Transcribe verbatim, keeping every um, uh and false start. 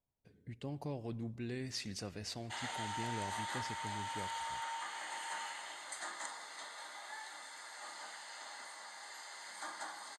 eût encore redoublé s'ils avaient senti combien leur vitesse était médiocre.